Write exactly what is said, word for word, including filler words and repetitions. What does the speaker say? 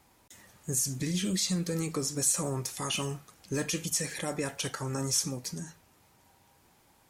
"Zbliżył się do niego z wesołą twarzą, lecz wicehrabia czekał nań smutny."